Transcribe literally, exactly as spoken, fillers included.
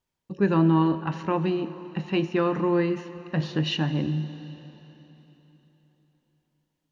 gwyddonol a phrofi effeithiolrwydd y llysiau hyn.